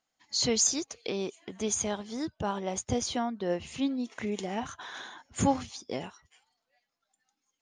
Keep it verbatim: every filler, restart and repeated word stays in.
Ce site est desservi par la station de funiculaire Fourvière.